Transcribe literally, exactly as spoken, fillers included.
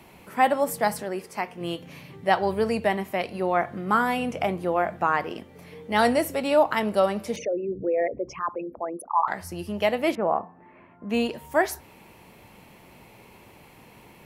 incredible stress relief technique that will really benefit your mind and your body. Now in this video, I'm going to show you where the tapping points are so you can get a visual. The first